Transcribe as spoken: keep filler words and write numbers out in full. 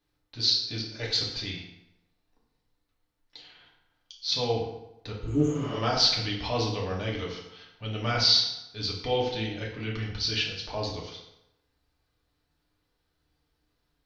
This is x of t. So the position of the mass can be positive or negative. When the mass is above the equilibrium position, it's positive.